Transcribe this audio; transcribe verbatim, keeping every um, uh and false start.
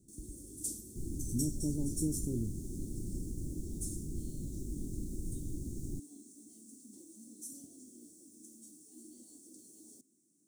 Я сказал, все, что ли?